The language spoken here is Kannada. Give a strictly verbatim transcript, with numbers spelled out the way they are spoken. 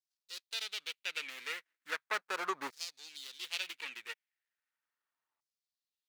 ಎತ್ತರದ ಬೆಟ್ಟದ ಮೇಲೆ ಎಪ್ಪತ್ತೆರಡು ಬಿಘಾ ಭೂಮಿಯಲ್ಲಿ ಹರಡಿಕೊಂಡಿದೆ.